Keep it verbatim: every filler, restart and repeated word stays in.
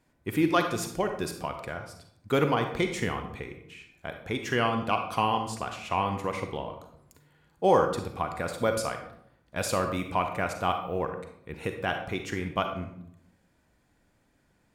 If you'd like to support this podcast, go to my Patreon page at patreon.com slash Sean's Russia blog, or to the podcast website, s r b podcast dot org, and hit that Patreon button.